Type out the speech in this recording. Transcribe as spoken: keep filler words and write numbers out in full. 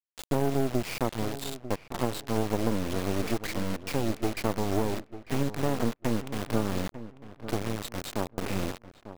Slowly the shadows that passed over the limbs of the Egyptian changed each other way, gentler and fainter time, till last they stopped again.